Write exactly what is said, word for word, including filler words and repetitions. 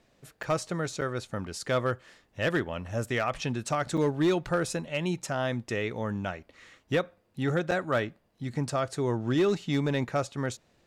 Customer service from Discover. Everyone has the option to talk to a real person anytime, day or night. Yep, you heard that right. You can talk to a real human in customer service